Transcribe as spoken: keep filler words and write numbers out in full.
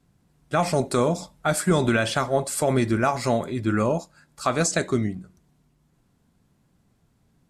L'Argentor, affluent de la Charente formé de l'Argent et de l'Or, traverse la commune.